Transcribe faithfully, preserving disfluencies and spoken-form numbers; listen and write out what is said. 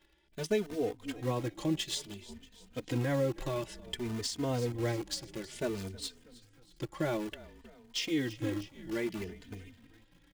As they walked rather consciously up the narrow path between the smiling ranks of their fellows, the crowd cheered them radiantly.